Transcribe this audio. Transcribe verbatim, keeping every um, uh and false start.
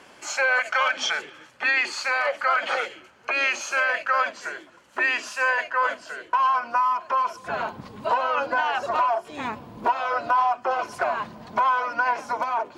se kończy, PiS się kończy, PiS się kończy, PiS się kończy. Wolna Polska, wolna Polska, wolna Polska, wolne Suwałki.